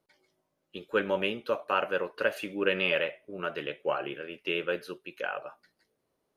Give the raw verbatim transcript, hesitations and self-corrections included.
In quel momento apparvero tre figure nere, una delle quali rideva e zoppicava.